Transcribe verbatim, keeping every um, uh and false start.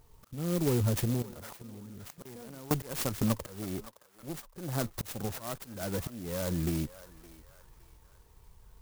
نار ويهاجمون الحكم من طيب أنا ودي أسأل في النقطة دي، وفق كل هالتصرفات العبثية اللي